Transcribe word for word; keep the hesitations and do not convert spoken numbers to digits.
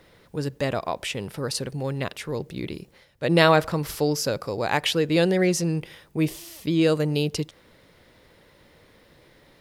was a better option for a sort of more natural beauty. But now I've come full circle where actually the only reason we feel the need to